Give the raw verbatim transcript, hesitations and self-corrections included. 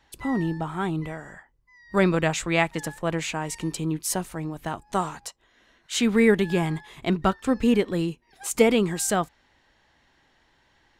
pony behind her. Rainbow Dash reacted to Fluttershy's continued suffering without thought. She reared again and bucked repeatedly, steadying herself